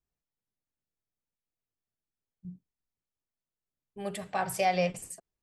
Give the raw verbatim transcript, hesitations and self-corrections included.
Muchos parciales.